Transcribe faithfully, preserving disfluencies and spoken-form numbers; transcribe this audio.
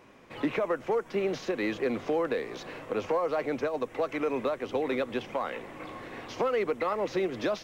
He covered fourteen cities in four days, but as far as I can tell, the plucky little duck is holding up just fine. It's funny, but Donald seems just